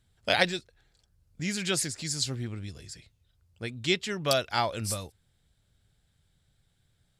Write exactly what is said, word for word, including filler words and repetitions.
Like, I just, these are just excuses for people to be lazy. Like, get your butt out and vote.